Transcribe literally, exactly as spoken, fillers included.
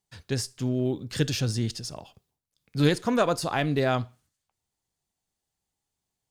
desto kritischer sehe ich das auch. So, jetzt kommen wir aber zu einem der